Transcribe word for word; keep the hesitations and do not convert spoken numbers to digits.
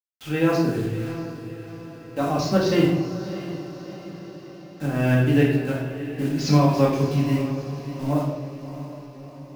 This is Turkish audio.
Süreyya Sebebi. Ya aslında şey, eee bir dakika, benim isim hafızam çok iyi değil ama